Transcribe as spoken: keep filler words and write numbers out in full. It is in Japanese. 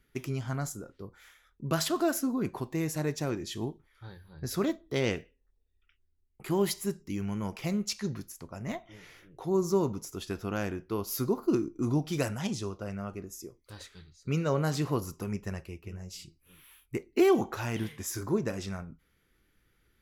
的に話すだと場所がすごい固定されちゃうでしょ、はいはい、それって教室っていうものを建築物とかね、うんうん、構造物として捉えるとすごく動きがない状態なわけですよ。確かにみんな同じ方ずっと見てなきゃいけないし、で絵を変えるってすごい大事なん